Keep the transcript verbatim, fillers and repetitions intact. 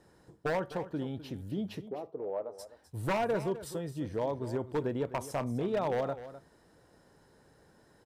Suporte ao cliente vinte e quatro horas, várias opções de jogos e eu poderia passar meia hora